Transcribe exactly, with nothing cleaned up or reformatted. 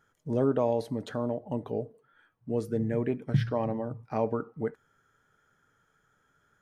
Lerdahl's maternal uncle was the noted astronomer Albert Whitford.